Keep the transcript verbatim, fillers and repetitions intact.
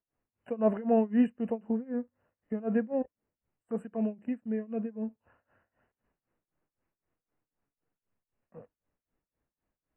Si t'en as vraiment envie, je peux t'en trouver, hein. Il y en a des bons. Ça, c'est pas mon kiff, mais il y en a des bons.